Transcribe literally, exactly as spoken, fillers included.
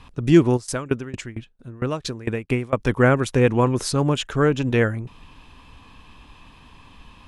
The bugle sounded the retreat, and reluctantly they gave up the ground which they had won with so much courage and daring.